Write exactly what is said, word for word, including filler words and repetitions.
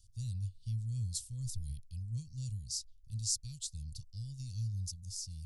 Then he rose forthright and wrote letters, and dispatched them to all the islands of the sea.